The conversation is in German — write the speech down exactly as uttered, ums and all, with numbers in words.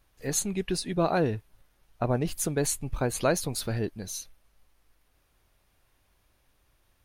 Essen gibt es überall, aber nicht zum besten Preis-Leistungs-Verhältnis.